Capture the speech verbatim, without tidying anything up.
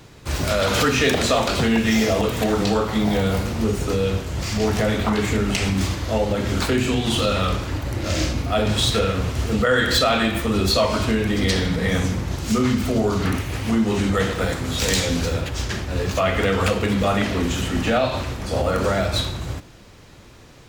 Uh, appreciate this opportunity. I look forward to working uh, with the Board of County Commissioners and all elected officials. Uh, uh, I just uh, am very excited for this opportunity, and, and moving forward, we will do great things. And uh, if I could ever help anybody, please just reach out. That's all I ever ask.